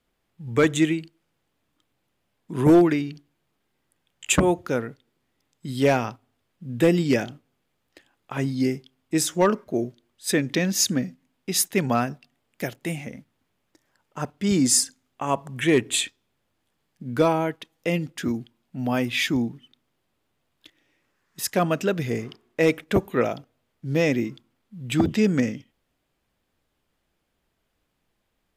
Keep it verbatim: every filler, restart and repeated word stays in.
बजरी, रोड़ी, छोकर या दलिया। आइए इस वर्ड को सेंटेंस में इस्तेमाल करते हैं। A piece of grit got into my shoes। इसका मतलब है एक टुकड़ा मेरे जूते में